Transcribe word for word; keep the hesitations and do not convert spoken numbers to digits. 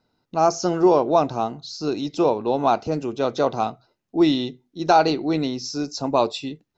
拉圣若望堂是一座罗马天主教教堂，位于意大利威尼斯城堡区。